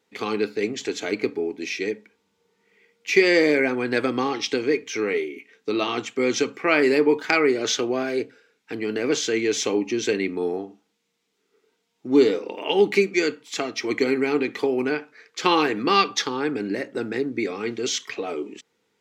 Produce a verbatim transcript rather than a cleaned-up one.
kind of things to take aboard the ship. Cheer, and we never march to victory. The large birds of prey, they will carry us away, and you'll never see your soldiers any more. Will, I'll keep you in touch. We're going round a corner. Time, mark time, and let the men behind us close.